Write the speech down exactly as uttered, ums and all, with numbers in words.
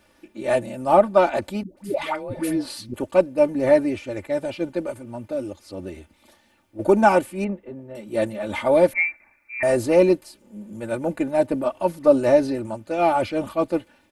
يعني النهارده اكيد في حوافز تقدم لهذه الشركات عشان تبقى في المنطقه الاقتصاديه، وكنا عارفين ان يعني الحوافز ما زالت من الممكن انها تبقى افضل لهذه المنطقه عشان خاطر